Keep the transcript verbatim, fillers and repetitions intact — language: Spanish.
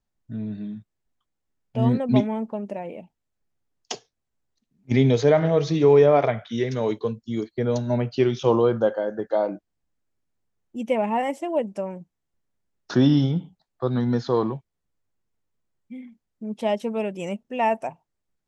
Ujú. Todos Mm, nos mi- vamos a encontrar allá. Mire, ¿y no será mejor si yo voy a Barranquilla y me voy contigo? Es que no, no me quiero ir solo desde acá, desde Cali. Y te vas a dar ese vueltón. Sí, pues no irme solo. Muchacho, pero tienes plata.